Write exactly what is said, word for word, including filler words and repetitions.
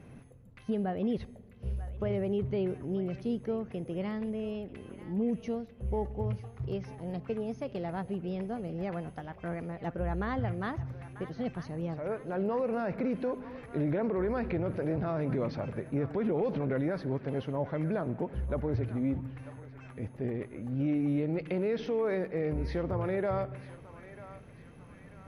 ¿quién va a venir? Puede venir de niños chicos, gente grande, muchos, pocos. Es una experiencia que la vas viviendo a medida, bueno, la, programa, la programás, la armás, pero es un espacio abierto. Al no haber nada escrito, el gran problema es que no tenés nada en qué basarte. Y después lo otro, en realidad, si vos tenés una hoja en blanco, la podés escribir. Este, y, y en, en eso, en, en cierta manera,